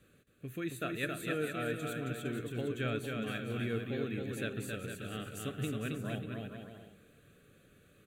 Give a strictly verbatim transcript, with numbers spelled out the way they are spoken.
Before you start the episode, I just wanted to apologise for my audio quality this episode. Uh, something went wrong.